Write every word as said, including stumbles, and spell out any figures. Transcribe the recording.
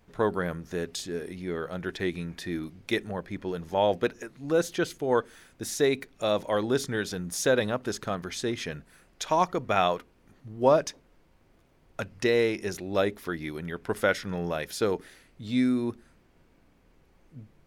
program that uh, you're undertaking to get more people involved. But let's just, for the sake of our listeners and setting up this conversation, talk about what a day is like for you in your professional life. So you